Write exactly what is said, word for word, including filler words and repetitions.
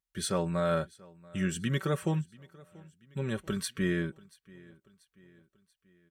писал на ю эс би-микрофон. Ну, у меня, в принципе,